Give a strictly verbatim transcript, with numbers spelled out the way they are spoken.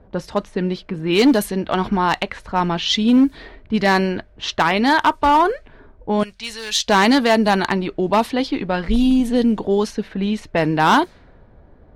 das trotzdem nicht gesehen. Das sind auch nochmal extra Maschinen, die dann Steine abbauen. Und diese Steine werden dann an die Oberfläche über riesengroße Fließbänder